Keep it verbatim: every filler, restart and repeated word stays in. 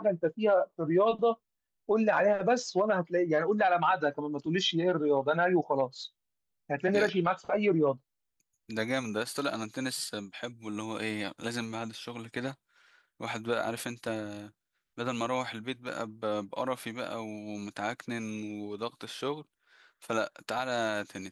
انت فيها في الرياضه قول لي عليها بس، وانا هتلاقي يعني قول لي على ميعادها كمان، ما تقوليش ايه الرياضه، انا اجي وخلاص. هتلاقيني ده راشي معاك في اي رياضه. ده جامد ده يا اسطى. لا انا التنس بحبه، اللي هو ايه، لازم بعد الشغل كده واحد بقى، عارف انت، بدل ما اروح البيت بقى ب- بقرفي بقى ومتعكنن وضغط الشغل، فلا تعالى تنس.